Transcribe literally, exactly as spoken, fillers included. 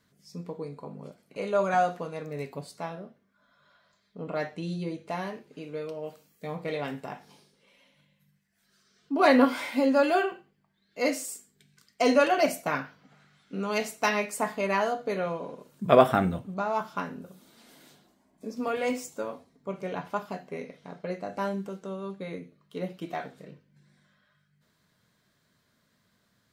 Es un poco incómodo. He logrado ponerme de costado un ratillo y tal, y luego tengo que levantarme. Bueno, el dolor es... El dolor está. No es tan exagerado, pero... Va bajando. Va bajando. Es molesto porque la faja te aprieta tanto todo que quieres quitártela.